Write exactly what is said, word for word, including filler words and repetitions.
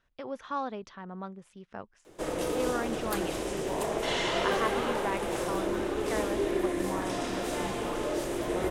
It was holiday time among the sea folks. They were enjoying it to the full. A happy, ragged colony, careless of what the morrow was.